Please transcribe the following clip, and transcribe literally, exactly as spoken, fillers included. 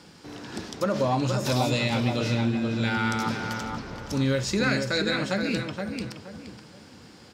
Bueno, pues vamos a hacer la de amigos en la universidad, esta que tenemos aquí.